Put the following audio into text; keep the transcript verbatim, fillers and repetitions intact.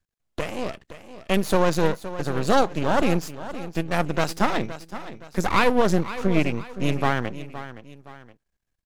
bad. And so as a as a result, the audience didn't have the best time because I wasn't creating the environment.